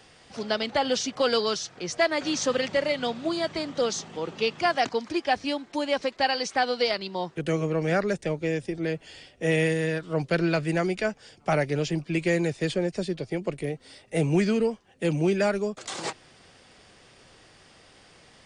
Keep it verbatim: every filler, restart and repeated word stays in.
Fundamental, los psicólogos están allí sobre el terreno muy atentos porque cada complicación puede afectar al estado de ánimo. Yo tengo que bromearles, tengo que decirles, eh, romper las dinámicas para que no se implique en exceso en esta situación porque es muy duro, es muy largo.